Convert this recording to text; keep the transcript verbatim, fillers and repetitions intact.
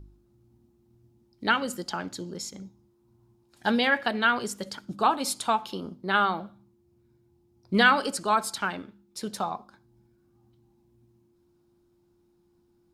Now is the time to listen. America, now is the time. God is talking now. Now it's God's time to talk.